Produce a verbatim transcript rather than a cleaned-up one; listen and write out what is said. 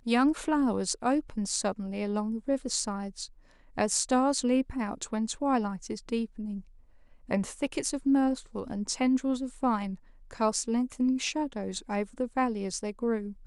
Young flowers open suddenly along the riversides, as stars leap out when twilight is deepening, and thickets of myrtle and tendrils of vine cast lengthening shadows over the valley as they grew.